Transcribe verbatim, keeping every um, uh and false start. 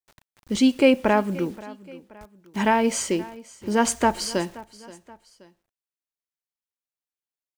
Říkej pravdu. Hraj si. Zastav se.